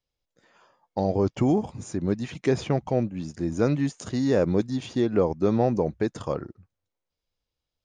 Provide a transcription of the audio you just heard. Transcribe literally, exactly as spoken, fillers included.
En retour, ces modifications conduisent les industries à modifier leurs demandes en pétrole.